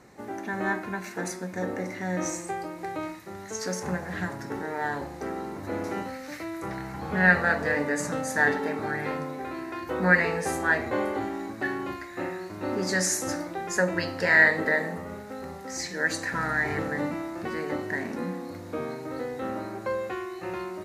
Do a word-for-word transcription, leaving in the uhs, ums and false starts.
But I'm not going to fuss with it because it's just going to have to grow out. And I love doing this on Saturday morning. Mornings, like, you just, it's a weekend and it's yours time and you do your thing.